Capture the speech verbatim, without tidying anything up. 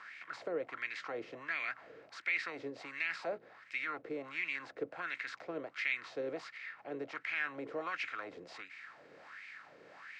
Atmospheric Administration, NOAA, Space Agency, NASA, the European Union's Copernicus Climate Change Service, and the Japan Meteorological Agency.